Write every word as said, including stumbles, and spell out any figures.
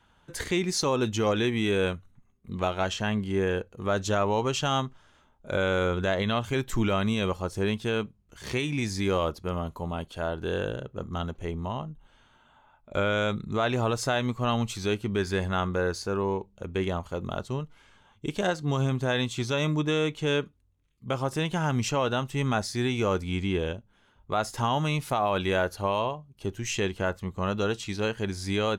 خیلی سوال جالبیه و قشنگیه و جوابش هم در این حال خیلی طولانیه، به خاطر اینکه خیلی زیاد به من کمک کرده، به من پیمان. ولی حالا سعی میکنم اون چیزایی که به ذهنم برسه رو بگم خدمتون. یکی از مهمترین چیزا این بوده که به خاطر اینکه همیشه آدم توی مسیر یادگیریه و از تمام این فعالیت‌ها که تو شرکت میکنه داره چیزهای خیلی زیاد